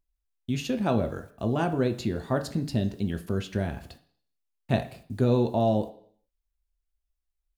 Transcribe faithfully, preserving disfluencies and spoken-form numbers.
You should, however, elaborate to your heart's content in your first draft. Heck, go all